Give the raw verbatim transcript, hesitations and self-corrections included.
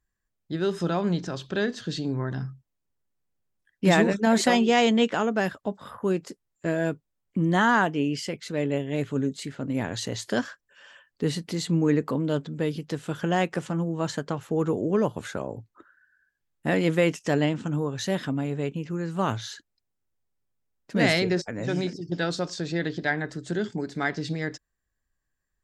Je wil vooral niet als preuts gezien worden. Dus ja, nou dan... zijn jij en ik allebei opgegroeid uh, na die seksuele revolutie van de jaren zestig. Dus het is moeilijk om dat een beetje te vergelijken van hoe was dat dan voor de oorlog of zo. He, je weet het alleen van horen zeggen, maar je weet niet hoe het was. Tenminste, nee, dus het is ook niet dat je dat zozeer dat je daar naartoe terug moet, maar het is meer het